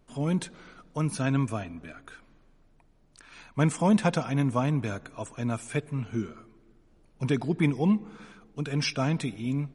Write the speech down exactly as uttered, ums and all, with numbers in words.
Freund und seinem Weinberg. Mein Freund hatte einen Weinberg auf einer fetten Höhe, und er grub ihn um und entsteinte ihn